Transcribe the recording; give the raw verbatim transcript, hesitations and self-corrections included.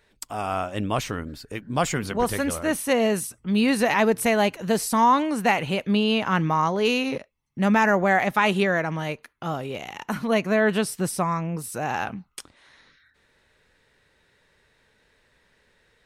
uh, and mushrooms. It, mushrooms in well, particular. Well, since this is music, I would say like the songs that hit me on Molly, no matter where, if I hear it, I'm like, oh yeah. Like they're just the songs. Uh,